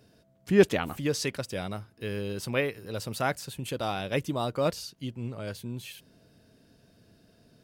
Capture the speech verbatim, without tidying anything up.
Fire stjerner. Fire sikre stjerner. Øh, som, re- eller som sagt, så synes jeg, der er rigtig meget godt i den, og jeg synes,